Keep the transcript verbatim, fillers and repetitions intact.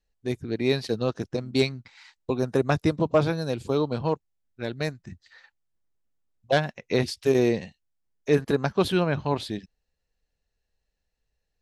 de experiencia, ¿no? Que estén bien, porque entre más tiempo pasan en el fuego, mejor, realmente. ¿Ya? Este, entre más cocido, mejor, sí.